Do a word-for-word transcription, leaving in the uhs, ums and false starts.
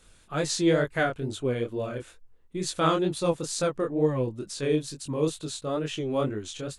I see our captain's way of life. He's found himself a separate world that saves its most astonishing wonders just